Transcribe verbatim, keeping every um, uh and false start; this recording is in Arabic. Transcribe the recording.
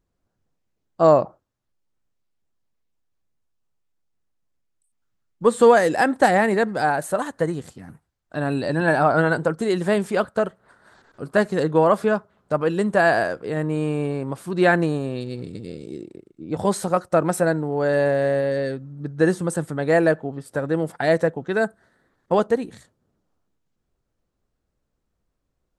اه. بص، هو الامتع يعني ده بيبقى الصراحه التاريخ يعني. انا انا انا انت قلت لي اللي فاهم فيه اكتر، قلت لك الجغرافيا. طب اللي انت يعني المفروض يعني يخصك اكتر مثلا وبتدرسه مثلا في مجالك وبتستخدمه في حياتك وكده، هو التاريخ.